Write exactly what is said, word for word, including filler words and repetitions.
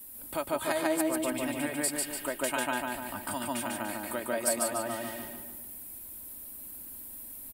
Purple Haze by Jimi Hendrix, great track, iconic track, great, great slide.